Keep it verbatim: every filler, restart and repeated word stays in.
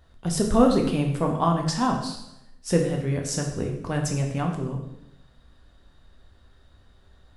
"I suppose it came from Onyx House," said Henriette simply, glancing at the envelope.